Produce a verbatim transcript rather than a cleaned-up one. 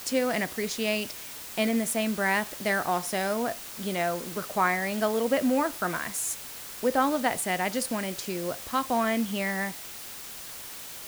to and appreciate. And in the same breath, they're also, you know, requiring a little bit more from us. With all of that said, I just wanted to pop on here,